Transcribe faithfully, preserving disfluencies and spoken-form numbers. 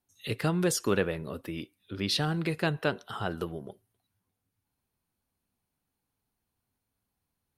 އެކަންވެސް ކުރެވެން އޮތީ ވިޝާންގެ ކަންތައް ހައްލުވުމުން